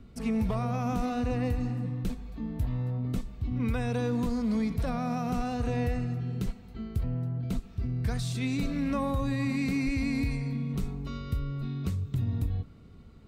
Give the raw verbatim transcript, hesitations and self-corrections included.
Schimbare, mereu în uitare, ca și noi.